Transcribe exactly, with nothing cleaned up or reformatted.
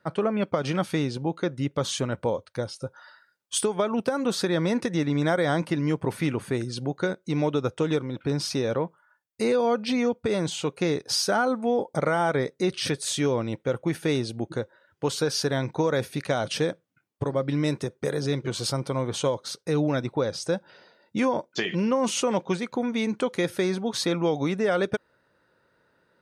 la mia pagina Facebook di Passione Podcast. Sto valutando seriamente di eliminare anche il mio profilo Facebook in modo da togliermi il pensiero, e oggi io penso che, salvo rare eccezioni per cui Facebook possa essere ancora efficace, probabilmente per esempio sessantanove Sox è una di queste, io sì. non sono così convinto che Facebook sia il luogo ideale per